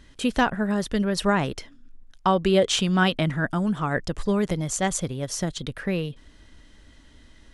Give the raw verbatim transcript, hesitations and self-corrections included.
She thought her husband was right, albeit she might in her own heart deplore the necessity of such a decree.